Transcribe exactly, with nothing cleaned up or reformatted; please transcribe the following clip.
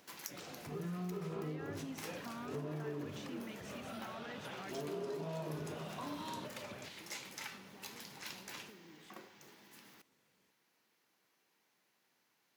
They are his tongue by which he makes his knowledge articulate. Oh.